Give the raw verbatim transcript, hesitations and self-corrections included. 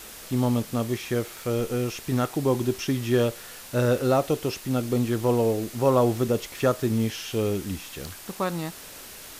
i moment na wysiew szpinaku, bo gdy przyjdzie lato, to szpinak będzie wolał, wolał wydać kwiaty niż liście. Dokładnie.